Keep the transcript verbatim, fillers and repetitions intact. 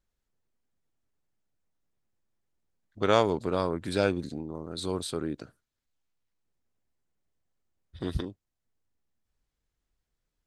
Bravo bravo, güzel bildin valla. Zor soruydu.